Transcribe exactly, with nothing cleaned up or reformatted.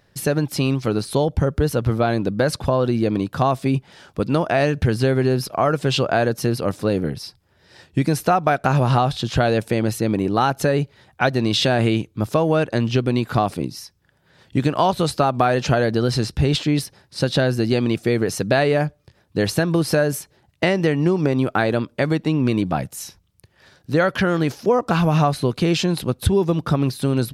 seventeen for the sole purpose of providing the best quality Yemeni coffee with no added preservatives, artificial additives, or flavors. You can stop by Qahwa House to try their famous Yemeni latte, Adani Shahi, Mafawad, and Jubani coffees. You can also stop by to try their delicious pastries, such as the Yemeni favorite Sabaya, their sembusas, and their new menu item, Everything Mini Bites. There are currently four Qahwa House locations, with two of them coming soon as